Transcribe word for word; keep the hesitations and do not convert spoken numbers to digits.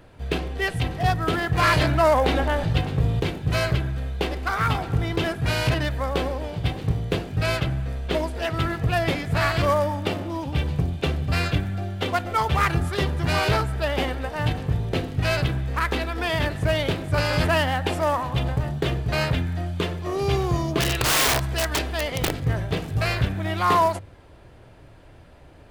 This everybody knows now. They call me Mister Pitiful. Most every place I go, but nobody seems to understand that. How can a man sing such a sad song? Ooh, when he lost everything, when he lost